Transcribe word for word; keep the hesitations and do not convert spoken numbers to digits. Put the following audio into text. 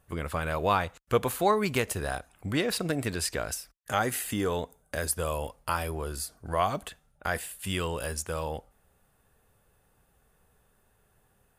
We're going to find out why. But before we get to that, we have something to discuss. I feel as though I was robbed. I feel as though